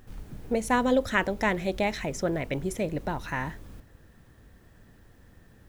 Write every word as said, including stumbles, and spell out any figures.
ไม่ทราบว่าลูกค้าต้องการให้แก้ไขส่วนไหนเป็นพิเศษหรือเปล่าคะ